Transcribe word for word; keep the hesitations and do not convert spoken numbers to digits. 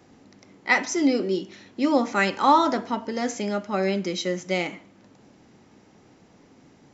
Absolutely, you will find all the popular Singaporean dishes there